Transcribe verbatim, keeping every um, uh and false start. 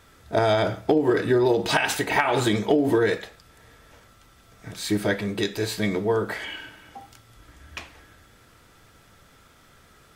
uh, over it, your little plastic housing over it. Let's see if I can get this thing to work.